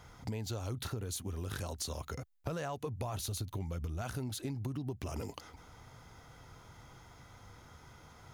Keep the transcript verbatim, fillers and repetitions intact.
Mense houd gerus oor hulle geldsake. Hulle help 'n bars as dit kom by beleggings en boedelbeplanning.